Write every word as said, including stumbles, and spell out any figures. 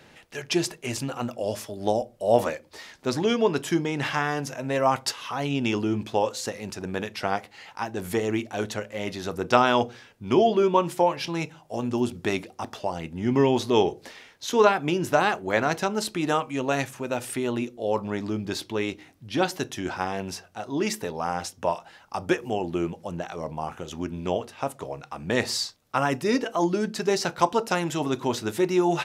there just isn't an awful lot of it. There's loom on the two main hands, and there are tiny loom plots set into the minute track at the very outer edges of the dial. No loom, unfortunately, on those big applied numerals though. So that means that when I turn the speed up, you're left with a fairly ordinary loom display, just the two hands. At least they last, but a bit more loom on the hour markers would not have gone amiss. And I did allude to this a couple of times over the course of the video,